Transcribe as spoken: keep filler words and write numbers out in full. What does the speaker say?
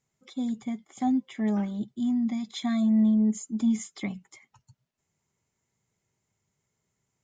Located centrally in the Changning District.